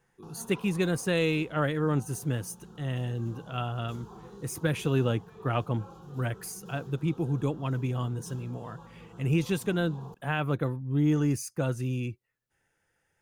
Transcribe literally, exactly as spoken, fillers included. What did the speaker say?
Sticky's gonna say, "All right, everyone's dismissed," and um, especially like Graucom, Rex, uh, the people who don't want to be on this anymore, and he's just gonna have like a really scuzzy